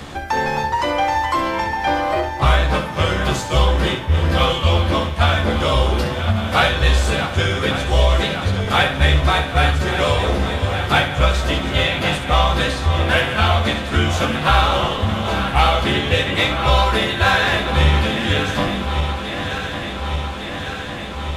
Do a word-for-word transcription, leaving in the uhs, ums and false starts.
I have heard a story a long, long time ago. I listened to its warnings, I made my plans to go. I'm trusting in his promise, and I'll get through somehow. I'll be living in glory land many years from now.